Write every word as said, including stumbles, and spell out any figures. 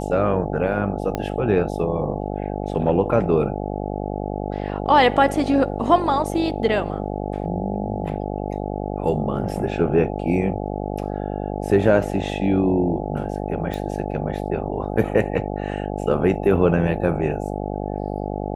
ação, drama, só tu escolher. Eu sou, sou uma locadora. Olha, pode ser de romance e drama. Romance, deixa eu ver aqui. Você já assistiu... Não, isso aqui é mais, isso aqui é mais terror. Só vem terror na minha cabeça.